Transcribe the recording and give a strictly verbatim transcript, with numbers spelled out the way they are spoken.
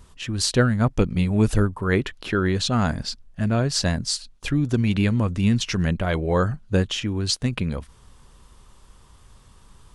She was staring up at me with her great, curious eyes, and I sensed, through the medium of the instrument I wore, that she was thinking of